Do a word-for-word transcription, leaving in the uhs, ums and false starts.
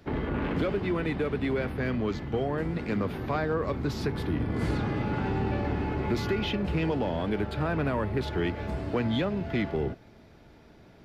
W N E W F M was born in the fire of the sixties. The station came along at a time in our history when young people